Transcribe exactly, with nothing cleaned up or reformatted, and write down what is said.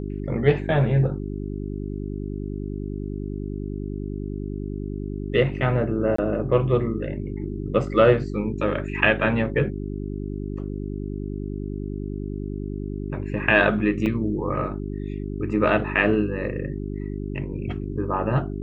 كان بيحكي عن ايه ده؟ بيحكي عن ال برضه ال يعني الباست لايفز، وان انت بقى في حياة تانية وكده. كان في حياة قبل دي و... ودي بقى الحياة اللي يعني اللي بعدها.